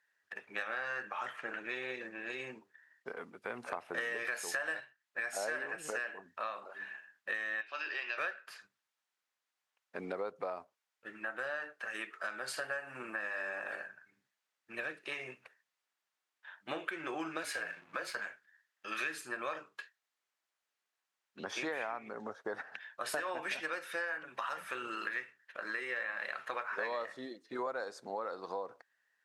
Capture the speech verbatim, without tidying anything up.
جماد بحرف الغين غين. بتنفع في آه غسالة غسالة أيوة غسالة اه. آه فاضل ايه؟ نبات. النبات بقى، النبات هيبقى مثلا آه... نبات ايه؟ ممكن نقول مثلا مثلا غصن الورد. مشيها يا عم، المشكلة اصل هو مفيش نبات فعلا بحرف الغ اللي هي يعتبر حاجة. هو في في ورق اسمه ورق الغار.